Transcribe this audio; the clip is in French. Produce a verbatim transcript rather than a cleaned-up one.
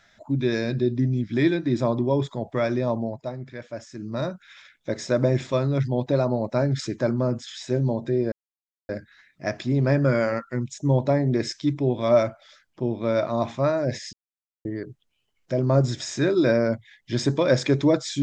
beaucoup de, de dénivelé, là, des endroits où on peut aller en montagne très facilement. Fait que c'était bien le fun, là. Je montais la montagne, c'est tellement difficile de monter euh, à pied, même un- une petite montagne de ski pour, euh, pour euh, enfants, c'est tellement difficile. Euh, je sais pas, est-ce que toi, tu